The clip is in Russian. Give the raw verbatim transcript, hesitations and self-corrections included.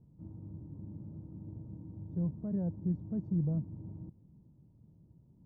Все в порядке, спасибо.